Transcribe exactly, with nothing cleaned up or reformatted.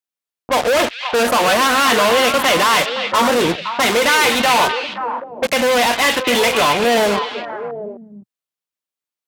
บอกโอ๊ยเบอร์สองร้อยห้าห้าน้องยังไงก็ใส่ได้เอามาถึงใส่ไม่ได้อีดอกเป็นกระเทยอัพแอดจะตินเล็กหรองง